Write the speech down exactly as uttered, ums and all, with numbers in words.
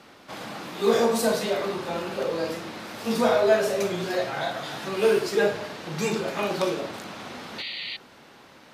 يوحوا بسبب شيء عضو كان من الأوقات كنت واحد أوقات سألني حملات السلاح بدون حمل كاملة